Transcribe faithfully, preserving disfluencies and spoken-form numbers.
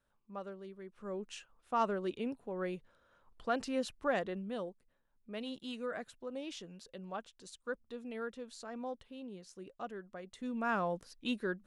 motherly reproach, fatherly inquiry, plenteous bread and milk, many eager explanations, and much descriptive narrative simultaneously uttered by two mouths eager